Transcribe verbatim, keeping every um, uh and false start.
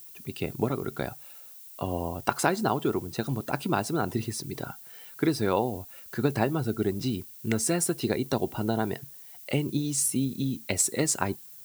좀 이렇게 뭐라 그럴까요? 어 딱 사이즈 나오죠 여러분. 제가 뭐 딱히 말씀은 안 드리겠습니다. 그래서요. 그걸 닮아서 그런지 necessity가 있다고 판단하면 N E C E S S I